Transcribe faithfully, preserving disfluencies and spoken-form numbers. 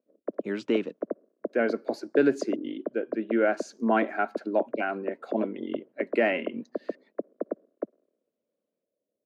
Here's David. There's a possibility that the U S might have to lock down the economy again.